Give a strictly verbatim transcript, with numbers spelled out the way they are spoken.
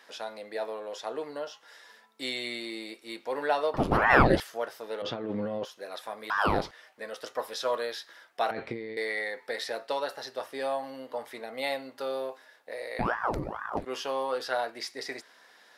Nos han enviado los alumnos y, y por un lado, pues, el esfuerzo de los alumnos, de las familias, de nuestros profesores, para que pese a toda esta situación, confinamiento, eh, incluso esa, ese